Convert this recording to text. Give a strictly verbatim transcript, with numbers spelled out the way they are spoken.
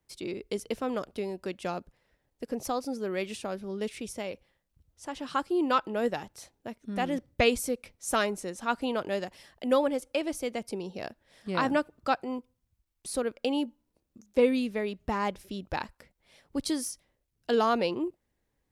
to do is, if I'm not doing a good job, the consultants or the registrars will literally say, Sasha, how can you not know that? Like, mm. that is basic sciences. How can you not know that? And no one has ever said that to me here. Yeah. I've not gotten sort of any very, very bad feedback, which is alarming.